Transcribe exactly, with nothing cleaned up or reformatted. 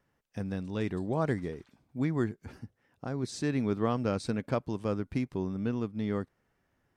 and then later Watergate. We were, I was sitting with Ram Dass and a couple of other people in the middle of New York,